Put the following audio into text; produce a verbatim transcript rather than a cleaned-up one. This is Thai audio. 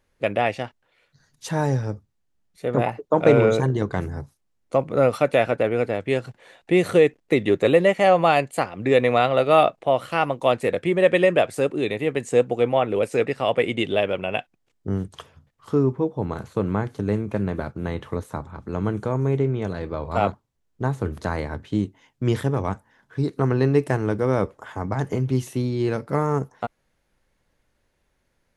กันได้ใช่ใช่ครับแต่ใช่ไหมต้องเออเป็นเวอร์ชันเดียวกันครับต้องเออเข้าใจเข้าใจพี่เข้าใจพี่พี่เคยติดอยู่แต่เล่นได้แค่ประมาณสามเดือนเองมั้งแล้วก็พอฆ่ามังกรเสร็จอะพี่ไม่ได้ไปเล่นแบบเซิร์ฟอื่นเนี่ยที่เป็นเซิร์ฟโปเกมอนหรือว่าเซิร์ฟที่เขาเอาไปอีดิทอะไรแบบนั้นอะอืมคือพวกผมอ่ะส่วนมากจะเล่นกันในแบบในโทรศัพท์ครับแล้วมันก็ไม่ได้มีอะไรแบบว่าครับน่าสนใจอะครับพี่มีแค่แบบว่าเฮ้ยเรามาเล่นด้วยกันแล้วก็แบบหาบ้าน เอ็น พี ซี แล้วก็